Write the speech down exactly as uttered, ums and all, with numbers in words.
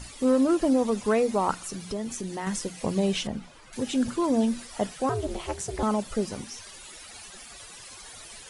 We were moving over gray rocks of dense and massive formation, which in cooling had formed into hexagonal prisms.